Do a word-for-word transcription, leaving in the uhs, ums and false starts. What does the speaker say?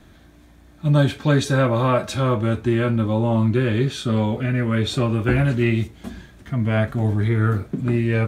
a nice place to have a hot tub at the end of a long day. So anyway, so the vanity, come back over here, the uh,